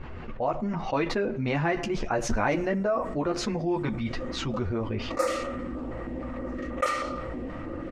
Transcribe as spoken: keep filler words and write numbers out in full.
Norden heute mehrheitlich als Rheinländer oder zum Ruhrgebiet zugehörig.